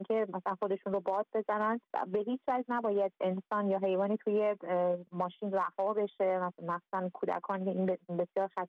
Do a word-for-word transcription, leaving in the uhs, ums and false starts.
که مثلا خودشون رو باد بزنن. به هیچ وجه نباید انسان یا حیوانی توی ماشین رها بشه، مثلا کودکان این بسیار